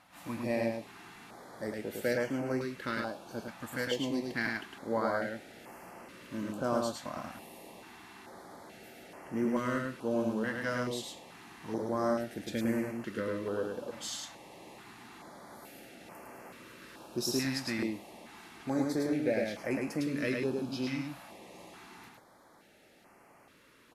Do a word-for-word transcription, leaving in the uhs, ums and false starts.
we have a professionally typed, a professionally tapped wire in the power supply. New wire going where it goes, old wire continuing to go where it goes. This is the twenty-two dash eighteen A W G